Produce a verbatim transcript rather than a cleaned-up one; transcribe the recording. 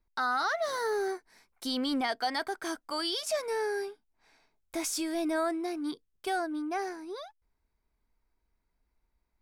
あら、君なかなかかっこいいじゃない。年上の女に興味ない？